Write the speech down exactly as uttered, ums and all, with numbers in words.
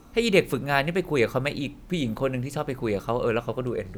ให้อีเด็กฝึกงานนี่ไปคุยกับเขาไหมอีกผู้หญิงคนหนึ่งที่ชอบไปคุยกับเขาเออแล้วเขาก็ดูเอ็นดู